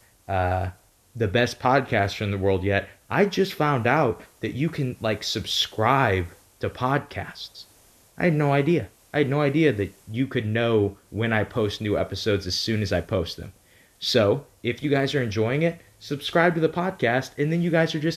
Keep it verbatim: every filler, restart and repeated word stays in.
uh, the best podcaster in the world yet. I just found out that you can like subscribe to podcasts. I had no idea. I had no idea that you could know when I post new episodes as soon as I post them. So if you guys are enjoying it, subscribe to the podcast, and then you guys are just